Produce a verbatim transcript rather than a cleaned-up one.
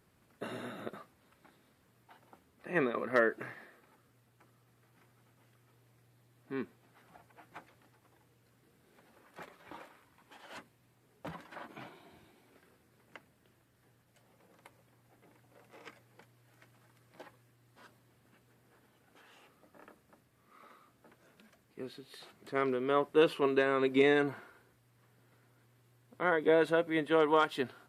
Damn, that would hurt. Hmm. Guess it's time to melt this one down again. Alright guys, hope you enjoyed watching.